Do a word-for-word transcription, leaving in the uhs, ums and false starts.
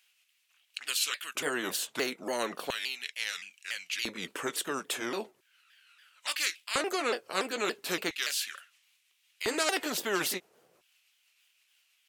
the Secretary of State Ron Klain and, and J B Pritzker too? Okay, I'm gonna I'm gonna take a guess here. Isn't that a conspiracy?